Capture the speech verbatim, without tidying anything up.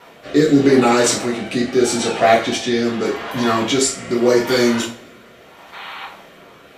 It would be nice if we could keep this as a practice gym, but you know, just the way things